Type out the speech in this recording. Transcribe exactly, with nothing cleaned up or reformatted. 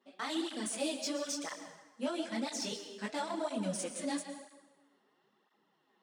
愛理が成長した。良い話、片思いの切なさ。